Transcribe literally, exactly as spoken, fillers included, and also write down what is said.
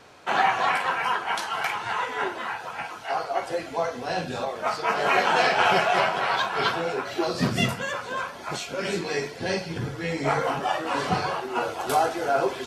I'll, I'll take Martin Landau or something like that. But anyway, thank you for being here. Roger, I hope you